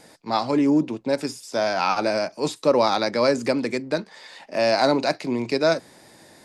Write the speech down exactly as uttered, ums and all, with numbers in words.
مع هوليوود وتنافس آه، على اوسكار وعلى جوائز جامده جدا. آه، انا متاكد من كده.